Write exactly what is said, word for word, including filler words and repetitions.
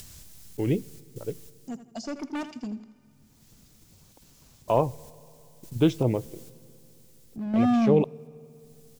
قولي عليك. شركة ماركتينج. اه ديجيتال ماركتنج. انا في الشغل